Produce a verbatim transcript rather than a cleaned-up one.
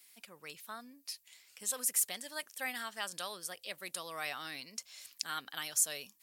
like a refund because it was expensive, like three and a half thousand dollars, like every dollar I owned. Um, and I also